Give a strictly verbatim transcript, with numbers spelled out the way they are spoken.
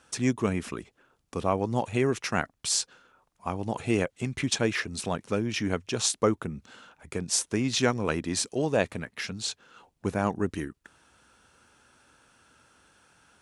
to you gravely, but I will not hear of traps. I will not hear imputations like those you have just spoken against these young ladies or their connections without rebuke.